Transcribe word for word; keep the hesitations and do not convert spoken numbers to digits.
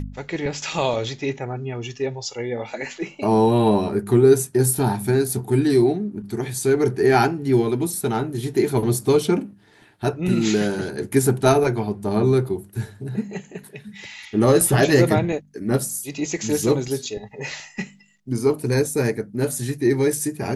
فاكر يا اسطى جي تي اي تمانية وجي تي اي مصرية والحاجات دي. اه كل اس اسمع حرفيا كل يوم تروح السايبر تلاقيه عندي. والله بص انا عندي جي تي اي خمستاشر، هات مم. ال- الكيسه بتاعتك واحطها لك وبتاع. اللي هو لسه عادي، متفهمش هي ازاي مع كانت ان جي نفس. تي اي ستة لسه ما بالظبط. نزلتش يعني. بالظبط، اللي هي لسه هي كانت نفس جي تي اي فايس سيتي.